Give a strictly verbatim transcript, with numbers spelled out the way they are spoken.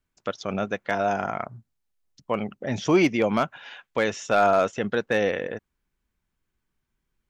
personas de cada, con, en su idioma, pues ah, siempre te,